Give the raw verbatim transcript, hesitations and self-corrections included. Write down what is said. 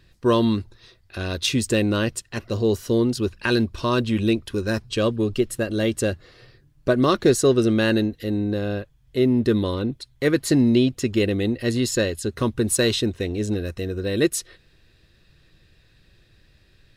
Brom uh, Tuesday night at the Hawthorns with Alan Pardew linked with that job. We'll get to that later. But Marco Silva's a man in in, uh, in demand. Everton need to get him in. As you say, it's a compensation thing, isn't it, at the end of the day? Let's